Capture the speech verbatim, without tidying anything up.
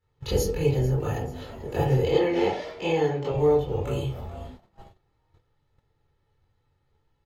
participate as a web, the better the internet and the world will be.